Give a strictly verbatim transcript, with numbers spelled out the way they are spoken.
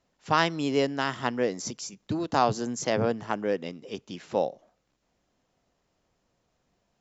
five million nine hundred sixty-two thousand seven hundred eighty-four